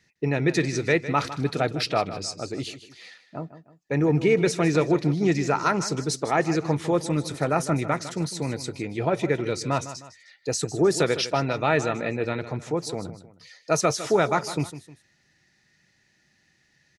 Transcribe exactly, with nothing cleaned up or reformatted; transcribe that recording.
in der Mitte diese Weltmacht mit drei Buchstaben ist, also ich. Ja? Wenn du umgeben bist von dieser roten Linie, dieser Angst und du bist bereit, diese Komfortzone zu verlassen und in die Wachstumszone zu gehen, je häufiger du das machst, desto größer wird spannenderweise am Ende deine Komfortzone. Das, was vorher Wachstums